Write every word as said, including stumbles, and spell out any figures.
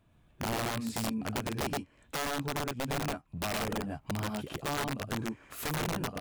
ꯂꯥꯟꯁꯤꯡ ꯑꯗꯨꯗꯒꯤ ꯇꯥꯡ ꯍꯧꯔꯛꯂꯤꯕꯅ ꯕꯥꯕꯔꯅ ꯃꯍꯥꯛꯀꯤ ꯑꯄꯥꯝꯕ ꯑꯗꯨ ꯐꯪꯅꯅꯕ